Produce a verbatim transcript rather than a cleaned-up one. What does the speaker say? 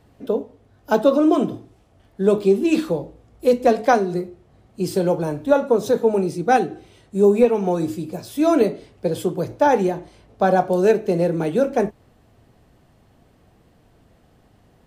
a todo el mundo. Lo que dijo este alcalde y se lo planteó al Consejo Municipal y hubieron modificaciones presupuestarias para poder tener mayor cantidad